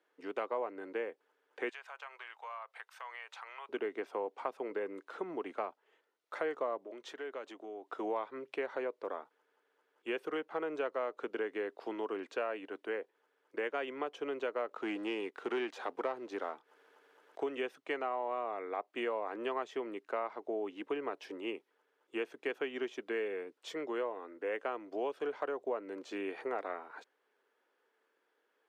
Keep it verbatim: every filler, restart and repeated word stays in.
유다가 왔는데 대제사장들과 백성의 장로들에게서 파송된 큰 무리가 칼과 몽치를 가지고 그와 함께 하였더라. 예수를 파는 자가 그들에게 군호를 짜 이르되 내가 입맞추는 자가 그이니 그를 잡으라 한지라. 곧 예수께 나와 랍비여 안녕하시옵니까 하고 입을 맞추니 예수께서 이르시되 친구여 내가 무엇을 하려고 왔는지 행하라.